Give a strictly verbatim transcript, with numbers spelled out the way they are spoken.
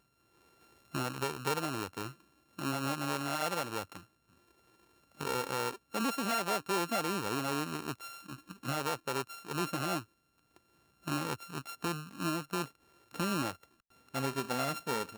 No, de, de hermano ya que, no, no, no, no, I don't want to work them. Uh, uh, and this is hard work too. It's not easy, you know. It's, it's hard work, but it's at least at home. You know, it's it's good, you know, it's good teamwork. And is it the last word?